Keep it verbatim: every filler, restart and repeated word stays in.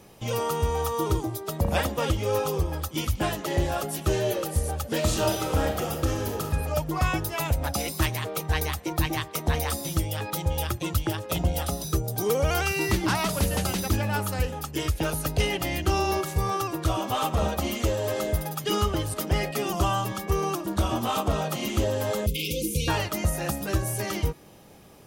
Yo, fine boy yo, if man dey activate, make sure you hide your nose. Itaya, itaya, itaya, itaya, inuya, inuya, inuya, inuya. Oi, I was saying that I say, if you're skinny no food, come my body, yeah. Do it to make you humble, come my body, yeah. Easy, it's expensive.